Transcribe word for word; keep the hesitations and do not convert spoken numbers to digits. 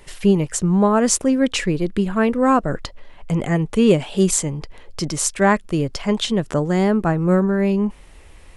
Phoenix modestly retreated behind Robert, and Anthea hastened to distract the attention of the lamb by murmuring,